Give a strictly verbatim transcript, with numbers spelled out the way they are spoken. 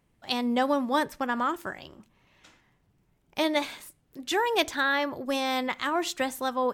and no one wants what I'm offering. And during a time when our stress level